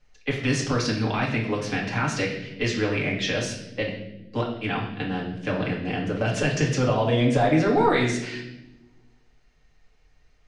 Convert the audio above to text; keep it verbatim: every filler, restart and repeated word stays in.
if this person who I think looks fantastic is really anxious, it, you know, and then fill in the ends of that sentence with all the anxieties or worries.